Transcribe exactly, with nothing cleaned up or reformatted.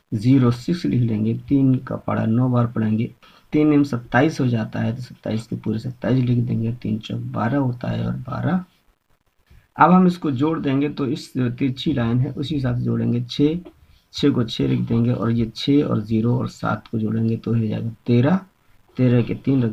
Zero six लिख लेंगे, तीन का पढ़ा नौ बार पढ़ेंगे, तीन एम सत्ताईस हो जाता है तो सत्ताईस के पूरे सत्ताईस लिख देंगे, तीन चौक बारह होता है और बारह। अब हम इसको जोड़ देंगे तो इस जो तिरछी लाइन है उसी हिसाब से जोड़ेंगे, छः छः को छः लिख देंगे और ये छः और ज़ीरो और सात को जोड़ेंगे तो हो जाएगा तेरह, तेरह के तीन रख